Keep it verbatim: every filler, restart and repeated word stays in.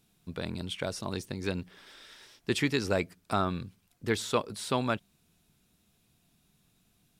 and stress and all these things. And the truth is, like, um, there's so so much